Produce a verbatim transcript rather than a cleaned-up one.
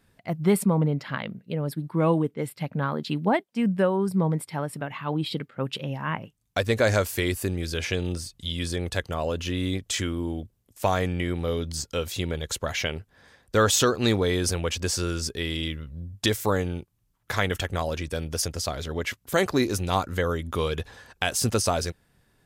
At this moment in time, you know, as we grow with this technology, what do those moments tell us about how we should approach A I? I think I have faith in musicians using technology to find new modes of human expression. There are certainly ways in which this is a different kind of technology than the synthesizer, which frankly is not very good at synthesizing.